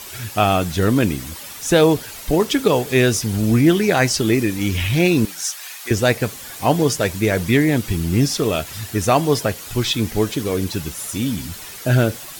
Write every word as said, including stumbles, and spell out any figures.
uh, Germany. So Portugal is really isolated. It hangs. It's like a almost like the Iberian Peninsula is almost like pushing Portugal into the sea. Uh,